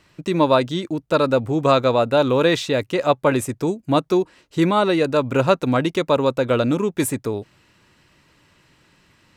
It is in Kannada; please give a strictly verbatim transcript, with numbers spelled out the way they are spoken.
ಅಂತಿಮವಾಗಿ ಉತ್ತರದ ಭೂಭಾಗವಾದ ಲೊರೇಷಿಯಾಕ್ಕೆ ಅಪ್ಪಳಿಸಿತು ಮತ್ತು ಹಿಮಾಲಯದ ಬೃಹತ್ ಮಡಿಕೆ ಪರ್ವತಗಳನ್ನು ರೂಪಿಸಿತು.